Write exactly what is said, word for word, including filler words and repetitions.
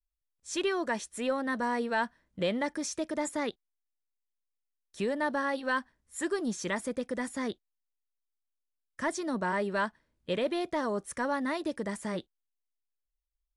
資料が必要な場合は連絡してください。急な場合はすぐに知らせてください。火事の場合はエレベーターを使わないでください。